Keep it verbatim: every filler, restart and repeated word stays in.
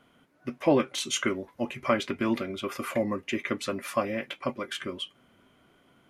The Politz School occupies the buildings of the former Jacobs and Fayette public schools.